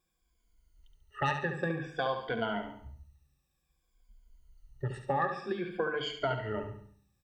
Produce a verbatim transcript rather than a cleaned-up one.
Practicing self-denial. The sparsely furnished bedroom